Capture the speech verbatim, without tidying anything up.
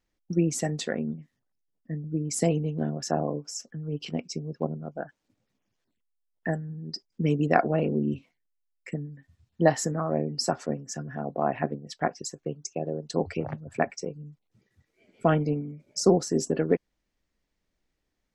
recentering and resaning ourselves and reconnecting with one another. And maybe that way we can lessen our own suffering somehow by having this practice of being together and talking and reflecting and finding sources that are rich.